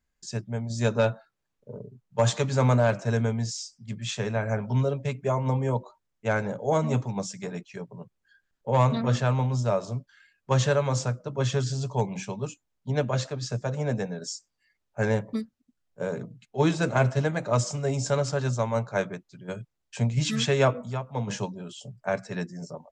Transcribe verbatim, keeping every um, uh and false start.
etmemiz ya da e, başka bir zaman ertelememiz gibi şeyler. Yani bunların pek bir anlamı yok. Yani o an yapılması gerekiyor bunun. O an Evet. başarmamız lazım. Başaramazsak da başarısızlık olmuş olur. Yine başka bir sefer yine deneriz. Hani Hı e, o yüzden ertelemek aslında insana sadece zaman kaybettiriyor. Çünkü hiçbir hı. şey yap- yapmamış oluyorsun ertelediğin zaman.